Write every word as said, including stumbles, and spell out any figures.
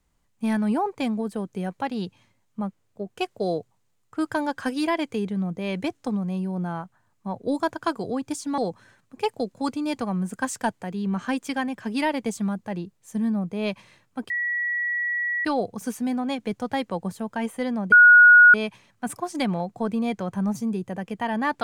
ね、あの よんてんご 畳ってやっぱり、まあ、こう結構空間が限られているので、ベッドのねような、まあ、大型家具を置いてしまうと結構コーディネートが難しかったり、まあ、配置がね限られてしまったりするので、まあ、今日おすすめのねベッドタイプをご紹介するので、でまあ、少しでもコーディネートを楽しんでいただけたらなと